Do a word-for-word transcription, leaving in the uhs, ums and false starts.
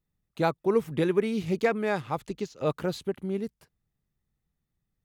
کیٛاہ قَُلُف ڈیلیوری ہیٚکیٛاہ مےٚ ہفتہٕ کِس أخرس پٮ۪ٹھ مٕلِتھ؟